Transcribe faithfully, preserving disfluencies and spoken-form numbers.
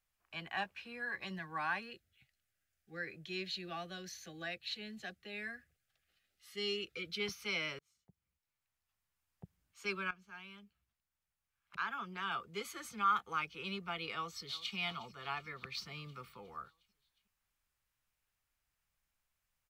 And up here in the right, where it gives you all those selections up there, see, it just says, see what I'm saying? I don't know. This is not like anybody else's channel that I've ever seen before.